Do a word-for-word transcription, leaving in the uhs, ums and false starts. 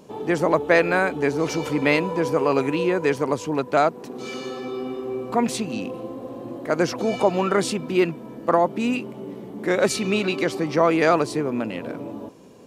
Des de la pena, des del sofriment, des de l'alegria, des de la soledat, com sigui. Cadascú com un recipient propi que assimili aquesta joia a la seva manera.